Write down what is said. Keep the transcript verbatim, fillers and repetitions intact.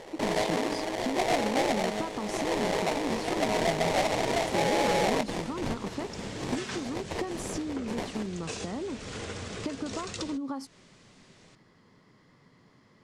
qui n'avait pas pensé à notre condition mortelle. C'est-à-dire, en suivant, en fait, nous faisons comme si nous étions immortels, quelque part pour nous rassurer.